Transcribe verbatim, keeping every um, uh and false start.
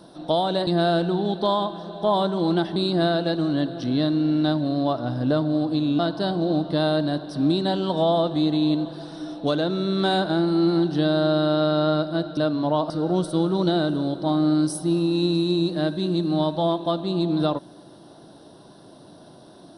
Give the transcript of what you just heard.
قال فيها لوطا قالوا نحيها لننجينه وأهله إلا امرأته كانت من الغابرين ولما أن جاءت امرأة رسلنا لوطا سيء بهم وضاق بهم ذرعا